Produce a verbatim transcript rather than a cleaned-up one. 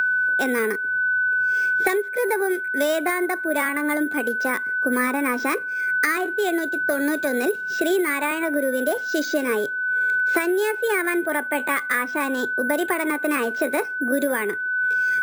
എന്നാണ്. സംസ്കൃതവും വേദാന്ത പുരാണങ്ങളും പഠിച്ച കുമാരനാശാൻ ആയിരത്തി എണ്ണൂറ്റി തൊണ്ണൂറ്റൊന്നിൽ ശ്രീനാരായണ ഗുരുവിൻ്റെ ശിഷ്യനായി. സന്യാസിയാവാൻ പുറപ്പെട്ട ആശാനെ ഉപരിപഠനത്തിന് അയച്ചത് ഗുരുവാണ്.